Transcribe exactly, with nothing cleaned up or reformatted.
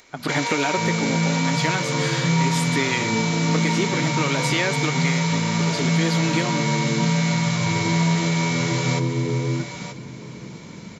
a, por ejemplo, el arte, como, como mencionas, este, porque sí, por ejemplo, las I As lo que, lo que se le pide es un guión.